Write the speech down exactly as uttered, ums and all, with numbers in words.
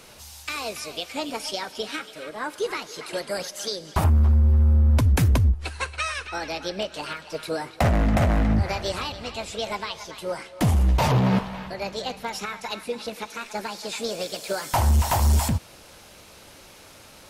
Also, wir können das hier auf die harte oder auf die weiche Tour durchziehen. Oder die mittelharte Tour. Oder die halbmittelschwere weiche Tour. Oder die etwas harte, ein Fünkchen vertragte weiche schwierige Tour.